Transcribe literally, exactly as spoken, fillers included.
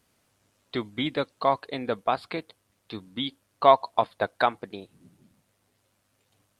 To be the cock in the basket, to be cock of the company.